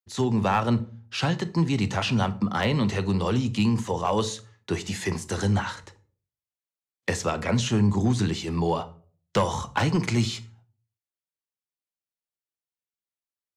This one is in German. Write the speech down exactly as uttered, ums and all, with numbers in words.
gezogen waren, schalteten wir die Taschenlampen ein und Herr Gunolli ging voraus durch die finstere Nacht. Es war ganz schön gruselig im Moor, doch eigentlich